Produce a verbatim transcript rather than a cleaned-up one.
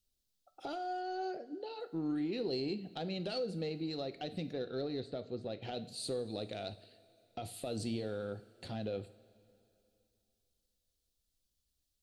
Uh, not really. I mean, that was maybe like I think their earlier stuff was like had sort of like a a fuzzier kind of